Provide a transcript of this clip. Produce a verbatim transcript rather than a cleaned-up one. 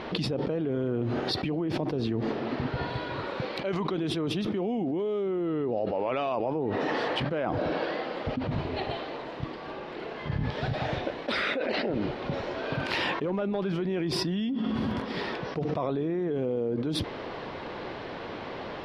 qui s'appelle euh, Spirou et Fantasio. Et vous connaissez aussi Spirou? Ouais. Oh bah voilà, bravo, super. Et on m'a demandé de venir ici pour parler euh, de